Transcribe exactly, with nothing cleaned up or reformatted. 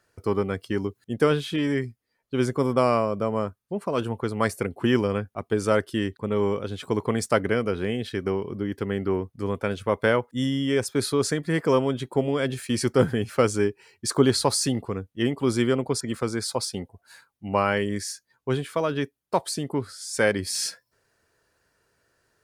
toda naquilo. Então a gente... de vez em quando dá, dá uma... Vamos falar de uma coisa mais tranquila, né? Apesar que quando a gente colocou no Instagram da gente do, do, e também do, do Lanterna de Papel, e as pessoas sempre reclamam de como é difícil também fazer, escolher só cinco, né? Eu, inclusive, eu não consegui fazer só cinco. Mas hoje a gente fala de top cinco séries.